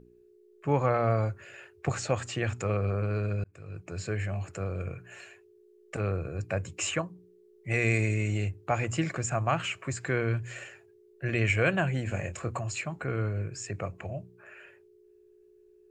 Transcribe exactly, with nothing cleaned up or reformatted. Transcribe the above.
pour, heu, pour sortir de de de ce genre de de d'addiction et paraît-il que ça marche puisque les jeunes arrivent à être conscients que c'est pas bon